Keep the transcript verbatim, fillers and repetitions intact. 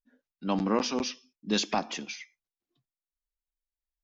Nombrosos despatxos.